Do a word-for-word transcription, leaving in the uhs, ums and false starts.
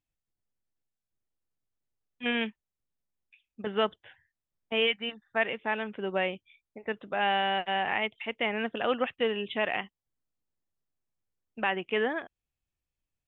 امم. بالظبط. هي دي الفرق فعلا في دبي. انت بتبقى قاعد في حتة، يعني انا في الاول رحت الشارقة. بعد كده